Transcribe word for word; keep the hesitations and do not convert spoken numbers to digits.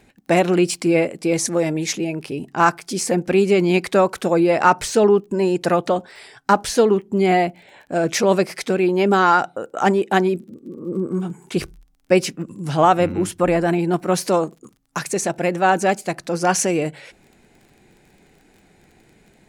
perliť tie, tie svoje myšlienky. Ak ti sem príde niekto, kto je absolútny trotl, absolútne človek, ktorý nemá ani, ani tých päť v hlave mm. usporiadaných, no prosto, ak chce sa predvádzať, tak to zase je.